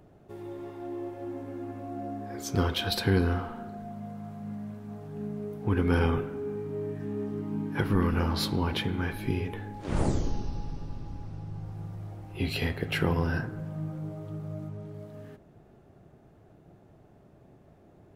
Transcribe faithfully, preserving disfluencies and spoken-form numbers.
It's not just her though. What about everyone else watching my feed? You can't control that.